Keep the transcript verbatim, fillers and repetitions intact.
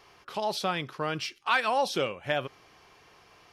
Call sign Crunch. I also have